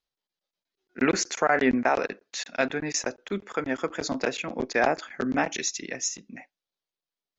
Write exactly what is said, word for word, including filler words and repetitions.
L'Australian Ballet a donné sa toute première représentation au théâtre Her Majesty à Sydney.